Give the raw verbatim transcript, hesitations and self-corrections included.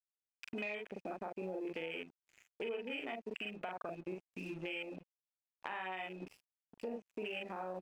Merry Christmas, Happy Holidays. It was really nice looking back on this season and just seeing how